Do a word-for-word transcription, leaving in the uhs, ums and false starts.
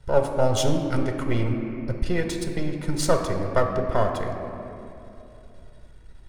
Both Anjou and the Queen appeared to be consulting about departing.